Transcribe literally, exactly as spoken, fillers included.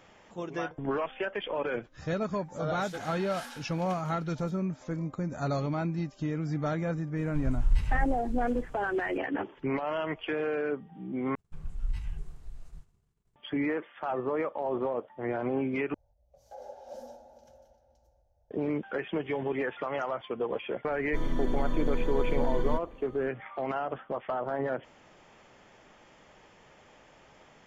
خورده راستیتش آره. خیلی خوب. بعد آیا شما هر دوتاتون فکر میکنید علاقه‌مندید که یه روزی برگردید به ایران یا نه؟ بله من دوست دارم برگردم. منم که توی فضای آزاد، یعنی یه روز این اسم جمهوری اسلامی عوض شده باشه و یک حکومتی داشته باشیم آزاد که به هنر و فرهنگ